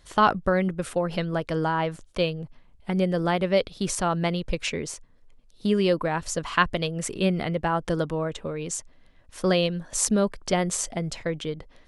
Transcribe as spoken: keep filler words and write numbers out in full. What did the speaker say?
Thought burned before him like a live thing, and in the light of it he saw many pictures, heliographs of happenings in and about the laboratories. Flame, smoke dense and turgid,